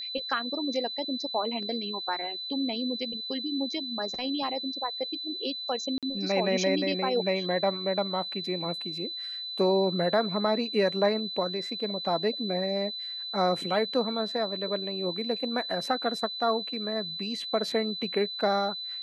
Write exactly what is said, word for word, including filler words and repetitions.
एक काम करो, मुझे लगता है तुमसे कॉल हैंडल नहीं हो पा रहा है, तुम नहीं, मुझे बिल्कुल भी, मुझे मजा ही नहीं आ रहा है तुमसे बात करके, तुम एक परसेंट मुझे नहीं नहीं सॉल्यूशन नहीं नहीं नहीं दे पाए नहीं हो। नहीं मैडम, मैडम माफ कीजिए, माफ कीजिए। तो मैडम हमारी एयरलाइन पॉलिसी के मुताबिक मैं फ्लाइट तो हमारे से अवेलेबल नहीं होगी, लेकिन मैं ऐसा कर सकता हूँ कि मैं बीस परसेंट टिकट का